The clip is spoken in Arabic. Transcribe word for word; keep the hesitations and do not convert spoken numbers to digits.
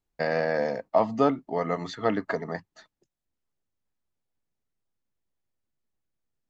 آه، أفضل ولا الموسيقى اللي بكلمات؟